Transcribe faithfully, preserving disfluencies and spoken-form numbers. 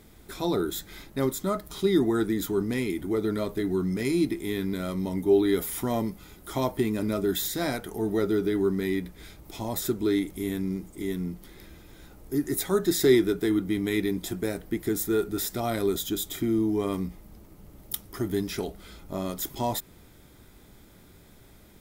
colors. Now, it's not clear where these were made, whether or not they were made in uh, Mongolia from copying another set, or whether they were made possibly in in it's hard to say that they would be made in Tibet, because the the style is just too um, provincial. Uh, it's possible